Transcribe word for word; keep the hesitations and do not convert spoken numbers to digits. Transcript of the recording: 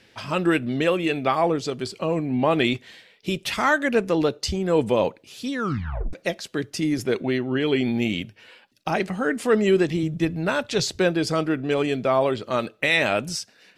one hundred million dollars of his own money. He targeted the Latino vote. Here, expertise that we really need. I've heard from you that he did not just spend his one hundred million dollars on ads.